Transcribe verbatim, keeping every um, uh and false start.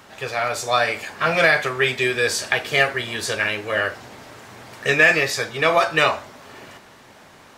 because I was like, I'm going to have to redo this. I can't reuse it anywhere. And then they said, you know what? No.